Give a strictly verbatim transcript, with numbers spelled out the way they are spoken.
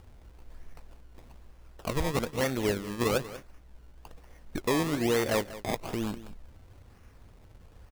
I think I'm going to end with this. The only way I've actually